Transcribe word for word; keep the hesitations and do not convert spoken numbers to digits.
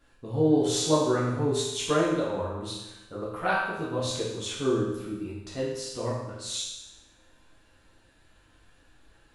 The whole slumbering host sprang to arms, and the crack of the musket was heard through the intense darkness.